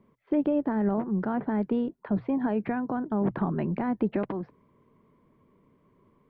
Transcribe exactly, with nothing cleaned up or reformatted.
司機大佬唔該快啲，頭先喺將軍澳唐明街跌咗部